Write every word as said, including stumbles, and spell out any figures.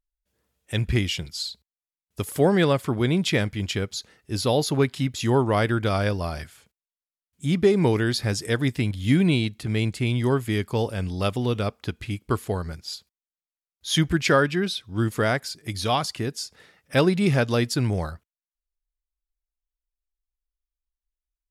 and patience. The formula for winning championships is also what keeps your ride or die alive. eBay Motors has everything you need to maintain your vehicle and level it up to peak performance. Superchargers, roof racks, exhaust kits, L E D headlights, and more.